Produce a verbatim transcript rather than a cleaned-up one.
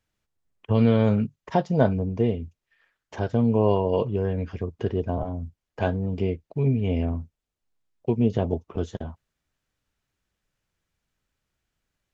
저는 타진 않는데 자전거 여행 가족들이랑 다니는 게 꿈이에요. 꿈이자 목표자.